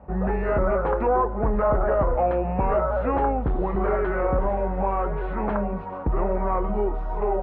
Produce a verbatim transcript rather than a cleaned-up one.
Me at the dark when I got on my juice. When I got on my juice, don't I look so